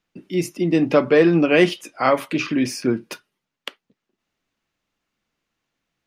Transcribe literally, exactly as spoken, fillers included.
ist in den Tabellen rechts aufgeschlüsselt.